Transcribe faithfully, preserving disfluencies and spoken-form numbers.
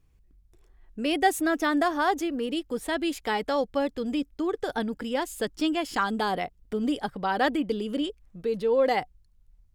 में दस्सना चांह्दा हा जे मेरी कुसै बी शिकायता उप्पर तुं'दी तुर्त अनुक्रिया सच्चें गै शानदार ऐ। तुं'दी अखबारा दी डलीवरी बेजोड़ ऐ।